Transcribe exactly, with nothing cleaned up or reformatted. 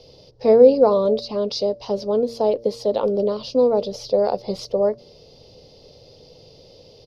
Prairie Ronde Township has one site listed on the National Register of Historic